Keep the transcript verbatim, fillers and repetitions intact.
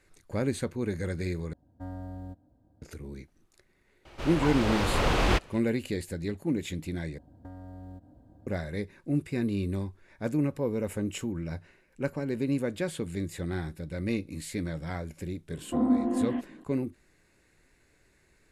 Quale sapore gradevole altrui. Un giorno Holmes, con la richiesta di alcune centinaia di un pianino ad una povera fanciulla, la quale veniva già sovvenzionata da me insieme ad altri per suo mezzo con un